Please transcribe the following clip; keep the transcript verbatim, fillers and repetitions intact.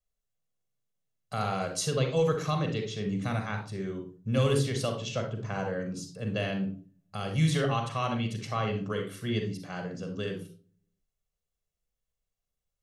uh, to like overcome addiction, you kind of have to notice your self-destructive patterns and then uh, use your autonomy to try and break free of these patterns and live